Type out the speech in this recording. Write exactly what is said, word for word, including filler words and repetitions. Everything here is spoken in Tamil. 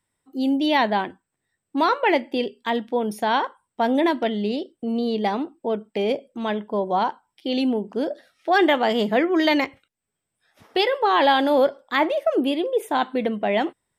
இந்தியாதான். மாம்பழத்தில் அல்போன்சா, பங்கனப்பள்ளி, நீலம், ஒட்டு, மல்கோவா, கிளிமூக்கு போன்ற வகைகள் உள்ளன. பெரும்பாலானோர் அதிகம் விரும்பி சாப்பிடும் பழம்